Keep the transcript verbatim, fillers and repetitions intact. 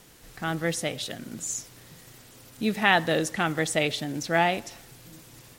Conversations. You've had those conversations, right?